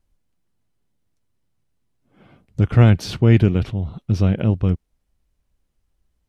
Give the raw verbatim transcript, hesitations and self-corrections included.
The crowd swayed a little as I elbowed.